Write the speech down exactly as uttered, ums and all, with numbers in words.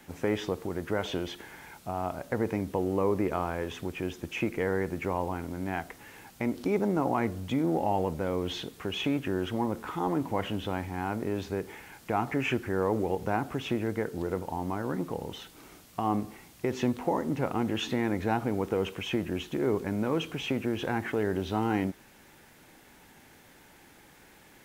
The facelift, what addresses uh, everything below the eyes, which is the cheek area, the jawline, and the neck. And even though I do all of those procedures, one of the common questions I have is that, Doctor Shapiro, will that procedure get rid of all my wrinkles? Um, it's important to understand exactly what those procedures do, and those procedures actually are designed